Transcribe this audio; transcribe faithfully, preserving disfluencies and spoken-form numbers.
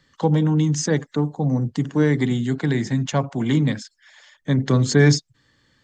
comen un insecto como un tipo de grillo que le dicen chapulines. Entonces,